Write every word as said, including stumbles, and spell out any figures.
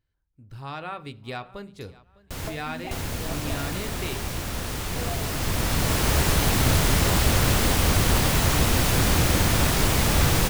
धारा विज्ञापन च प्यारे ञ्याणे ते